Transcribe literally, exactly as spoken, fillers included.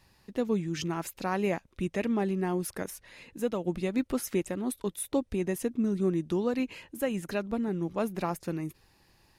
во Јужна Австралија, Питер Малинаускас, за да објави посветеност од сто педесет милиони долари за изградба на нова здравствена институција.